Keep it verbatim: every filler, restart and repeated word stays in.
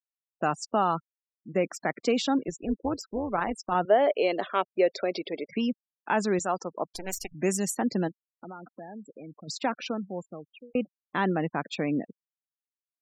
thus far. The expectation is imports will rise further in half-year twenty twenty-three as a result of optimistic business sentiment among firms in construction, wholesale trade, and manufacturing.